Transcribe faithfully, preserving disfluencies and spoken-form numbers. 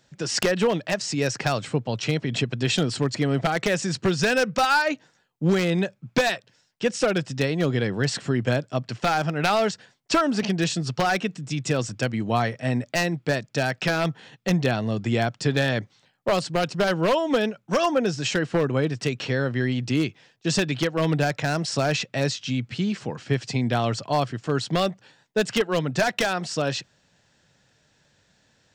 The schedule and F C S College Football Championship edition of the Sports Gambling Podcast is presented by WynnBET. Get started today and you'll get a risk-free bet up to five hundred dollars. Terms and conditions apply. Get the details at W Y N N bet dot com and download the app today. We're also brought to you by Roman. Roman is the straightforward way to take care of your E D. Just head to get roman dot com slash S G P for fifteen dollars off your first month. That's get roman dot com slash